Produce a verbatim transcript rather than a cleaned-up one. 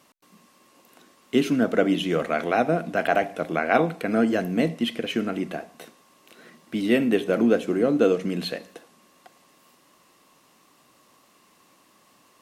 És una previsió reglada de caràcter legal que no hi admet discrecionalitat, vigent des de l'u de juliol de dos mil set.